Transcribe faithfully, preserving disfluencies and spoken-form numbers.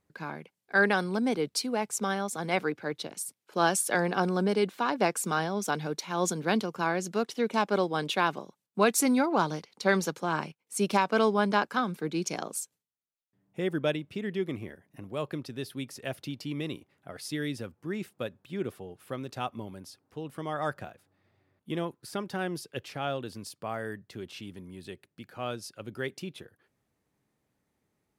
card. Earn unlimited two x miles on every purchase. Plus, earn unlimited five x miles on hotels and rental cars booked through Capital One Travel. What's in your wallet? Terms apply. See Capital One dot com for details. Hey everybody, Peter Dugan here, and welcome to this week's F T T Mini, our series of brief but beautiful from-the-top moments pulled from our archive. You know, sometimes a child is inspired to achieve in music because of a great teacher.